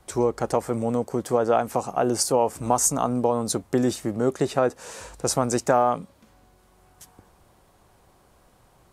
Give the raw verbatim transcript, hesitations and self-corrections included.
Kartoffelmonokultur, also einfach alles so auf Massen anbauen und so billig wie möglich halt, dass man sich da